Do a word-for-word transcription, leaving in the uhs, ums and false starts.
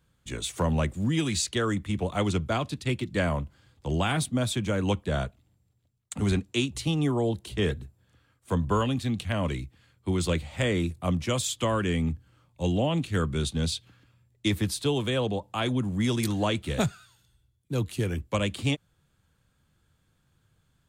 just from like really scary people. I was about to take it down. The last message I looked at, it was an eighteen-year-old kid from Burlington County who was like, hey, I'm just starting a lawn care business. If it's still available, I would really like it. No kidding. But I can't.